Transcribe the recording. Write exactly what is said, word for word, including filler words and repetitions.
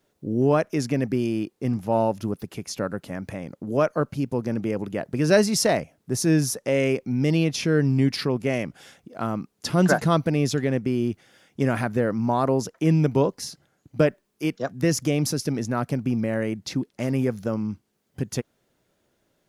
what is going to be involved with the Kickstarter campaign? What are people going to be able to get? Because as you say, this is a miniature neutral game. Um, tons Correct. of companies are going to be, you know, have their models in the books, but it yep. this game system is not going to be married to any of them particularly.